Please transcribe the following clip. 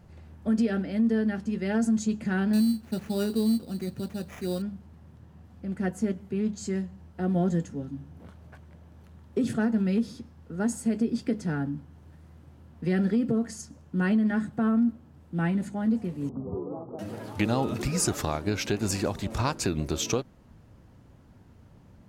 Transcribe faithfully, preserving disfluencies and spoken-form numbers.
und die am Ende nach diversen Schikanen, Verfolgung und Deportation im K Z Bielce ermordet wurden. Ich frage mich, was hätte ich getan? Wären Rehbocks meine Nachbarn, meine Freunde gewesen? Genau diese Frage stellte sich auch die Patin des Stolp